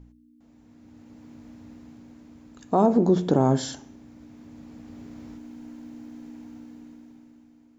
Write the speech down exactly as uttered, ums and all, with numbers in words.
август раш